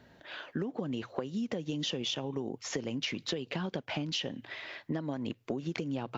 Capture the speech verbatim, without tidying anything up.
如果你唯一的应税收入是领取最高的 pension， 那么你不一定要保